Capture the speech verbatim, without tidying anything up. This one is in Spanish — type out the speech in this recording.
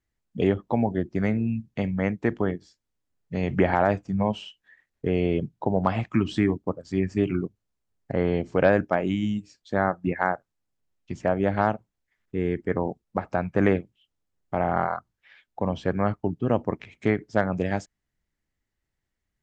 Ellos como que tienen en mente pues eh, viajar a destinos eh, como más exclusivos, por así decirlo, eh, fuera del país, o sea, viajar, que sea viajar, eh, pero bastante lejos para conocer nuevas culturas, porque es que San Andrés